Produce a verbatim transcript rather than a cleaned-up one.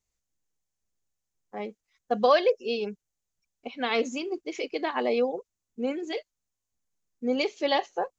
أي. طب بقولك ايه، احنا عايزين نتفق كده على يوم ننزل نلف لفة